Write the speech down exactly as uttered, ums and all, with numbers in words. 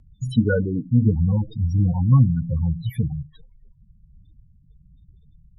estivale ou hivernante, généralement d'une apparence différente.